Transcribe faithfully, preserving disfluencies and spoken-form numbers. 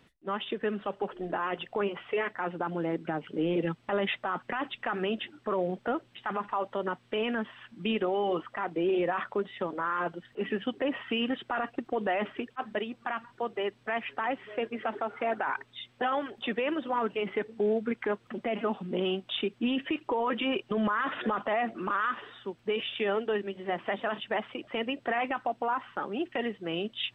Nós tivemos a oportunidade de conhecer a Casa da Mulher Brasileira. Ela está praticamente pronta. Estava faltando apenas birôs, cadeira, ar-condicionados, esses utensílios para que pudesse abrir para poder prestar esse serviço à sociedade. Então, tivemos uma audiência pública anteriormente e ficou de, no máximo, até março deste ano, dois mil e dezessete, ela estivesse sendo entregue à população. Infelizmente,